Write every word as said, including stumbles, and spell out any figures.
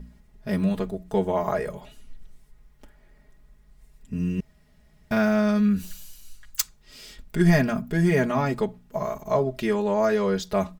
Ei muuta kuin kovaa ajoa. Ähm, pyhien, pyhien aiko, aukioloajoista